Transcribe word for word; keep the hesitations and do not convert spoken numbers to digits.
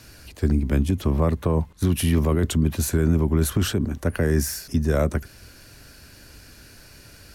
trening będzie, to warto zwrócić uwagę, czy my te syreny w ogóle słyszymy. Taka jest idea, tak